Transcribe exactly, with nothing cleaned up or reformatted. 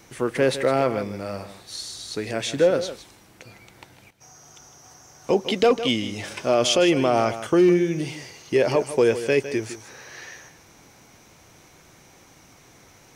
for a test drive and uh, see how she does. Okie dokie. I'll show you my crude yet hopefully effective